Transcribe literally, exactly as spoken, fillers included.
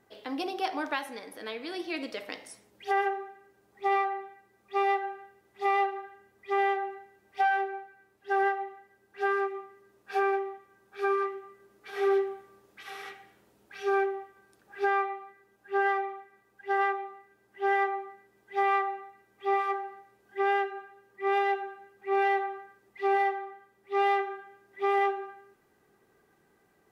I'm gonna get more resonance, and I really hear the difference.